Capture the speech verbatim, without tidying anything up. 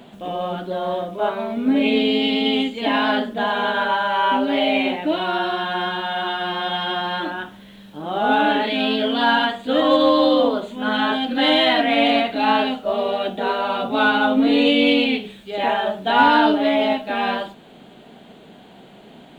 Подобомися здалека, горіла сосна смерека, подобомися здалека.